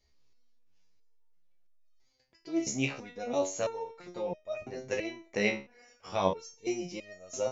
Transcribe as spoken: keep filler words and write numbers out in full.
Кто из них выбирал самого крутого парня Dream Team House две недели назад?